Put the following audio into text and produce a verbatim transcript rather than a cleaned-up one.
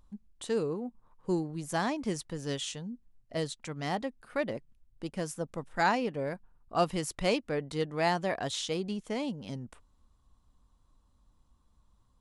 two, who resigned his position as dramatic critic because the proprietor of his paper did rather a shady thing in